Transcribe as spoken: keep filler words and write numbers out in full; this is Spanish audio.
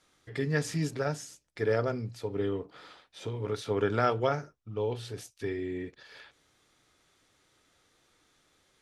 pequeñas islas creaban sobre, sobre, sobre el agua los, este,